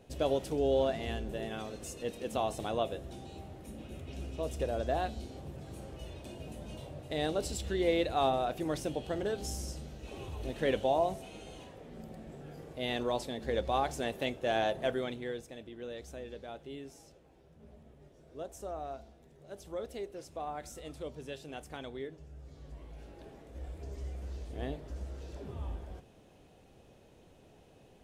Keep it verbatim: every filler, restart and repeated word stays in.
bevel tool, and you know it's it, it's awesome. I love it. So let's get out of that, and let's just create uh, a few more simple primitives. I'm going to create a ball, and we're also going to create a box, and I think that everyone here is going to be really excited about these. Let's uh, let's rotate this box into a position that's kind of weird. All right.